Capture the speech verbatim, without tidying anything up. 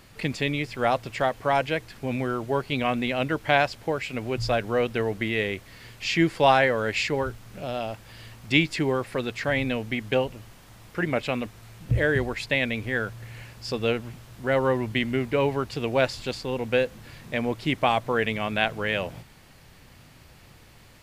continue throughout the Trout project. When we're working on the underpass portion of Woodside Road, there will be a shoe fly or a short uh, detour for the train that will be built pretty much on the area we're standing here. So the railroad will be moved over to the west just a little bit, and we'll keep operating on that rail.